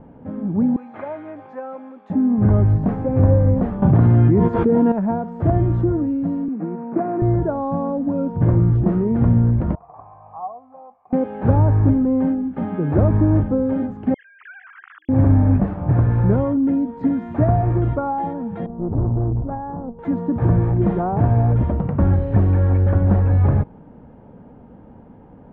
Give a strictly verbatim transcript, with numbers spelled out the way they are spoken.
We were young and dumb with too much to say. It's been a half century, we've done it all worth mentioning. Our love kept blossoming, the local birds kept singing. No need to say goodbye, it isn't life just to be alive.